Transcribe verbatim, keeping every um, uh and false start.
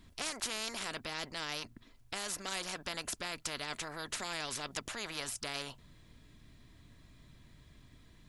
Aunt Jane had a bad night, as might have been expected after her trials of the previous day.